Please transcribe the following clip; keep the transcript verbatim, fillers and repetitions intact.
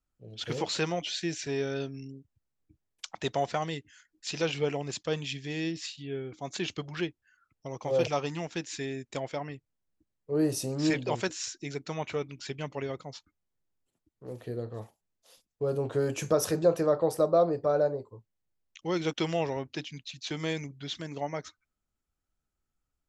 Parce que Ok. forcément, tu sais, c'est euh, t'es pas enfermé. Si là je veux aller en Espagne, j'y vais. Si, euh, enfin, tu sais, je peux bouger. Alors qu'en fait, Ouais. la Réunion, en fait, c'est t'es enfermé. Oui, c'est une île, C'est, en donc. fait, c'est- exactement, tu vois, donc c'est bien pour les vacances. Ok, d'accord. Ouais, donc euh, tu passerais bien tes vacances là-bas, mais pas à l'année, quoi. Ouais, exactement, genre peut-être une petite semaine ou deux semaines grand max.